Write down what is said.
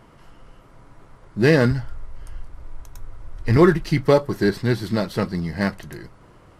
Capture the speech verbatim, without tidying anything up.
Then, in order to keep up with this, and this is not something you have to do,